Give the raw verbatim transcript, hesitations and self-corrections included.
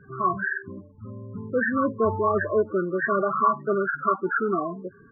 Harsh. Wish my book was open beside a hospital's cappuccino.